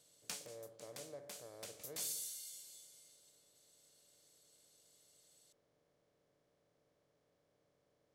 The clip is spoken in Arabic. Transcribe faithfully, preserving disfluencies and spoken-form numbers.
بتعمل لك ريفريش.